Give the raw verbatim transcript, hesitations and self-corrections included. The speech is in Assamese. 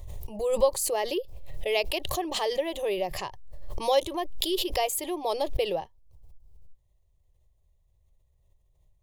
বুৰ্বক ছোৱালী, ৰেকেটখন ভালদৰে ধৰি ৰাখা। মই তোমাক কি শিকাইছিলোঁ মনত পেলোৱা।